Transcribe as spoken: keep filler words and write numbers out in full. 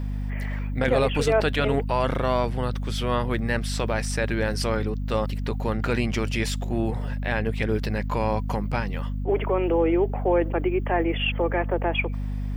Megalapozott a gyanú arra vonatkozóan, hogy nem szabályszerűen zajlott a TikTokon Călin Georgescu elnökjelöltének a kampánya? Úgy gondoljuk, hogy a digitális szolgáltatások